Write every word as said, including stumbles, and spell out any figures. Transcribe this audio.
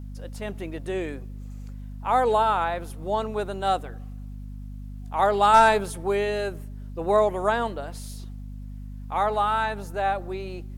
attempting to do. Our lives one with another, our lives with the world around us, our lives that we